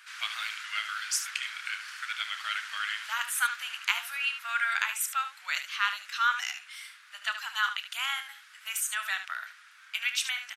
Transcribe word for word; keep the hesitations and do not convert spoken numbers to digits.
behind whoever is the candidate for the Democratic Party. That's something every voter I spoke with had in common, that they'll come out again this November. In Richmond,